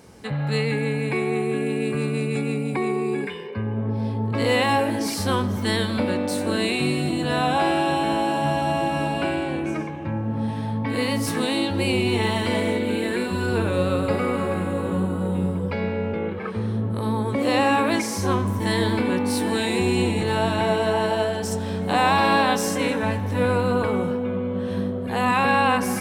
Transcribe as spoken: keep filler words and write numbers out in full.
There is something between us, between me and you. Oh, there is something between us. I see right through. I